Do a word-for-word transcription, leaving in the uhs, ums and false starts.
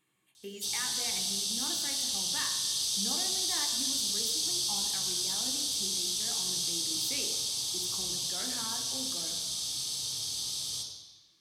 He's out there and he's not afraid to hold back. Not only that, he was recently on a reality T V show on the B B C. It's called Go Hard or Go